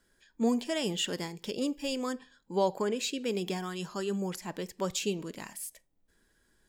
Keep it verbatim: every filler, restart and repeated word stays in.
منکر این شدند که این پیمان واکنشی به نگرانی‌های مرتبط با چین بوده است.